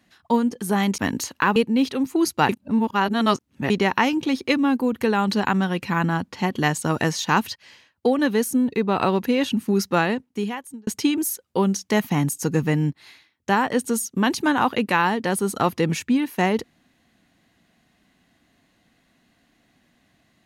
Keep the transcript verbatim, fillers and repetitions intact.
und sein Talent. Aber es geht nicht um Fußball, wie der eigentlich immer gut gelaunte Amerikaner Ted Lasso es schafft, ohne Wissen über europäischen Fußball die Herzen des Teams und der Fans zu gewinnen. Da ist es manchmal auch egal, dass es auf dem Spielfeld